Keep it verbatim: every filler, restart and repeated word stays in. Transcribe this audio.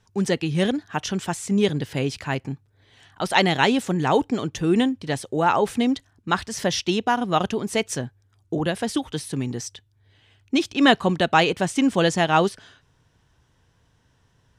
Unser Gehirn hat schon faszinierende Fähigkeiten. Aus einer Reihe von Lauten und Tönen, die das Ohr aufnimmt, macht es verstehbare Worte und Sätze. Oder versucht es zumindest. Nicht immer kommt dabei etwas Sinnvolles heraus,